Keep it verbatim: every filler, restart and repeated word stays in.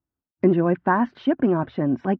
Enjoy fast shipping options like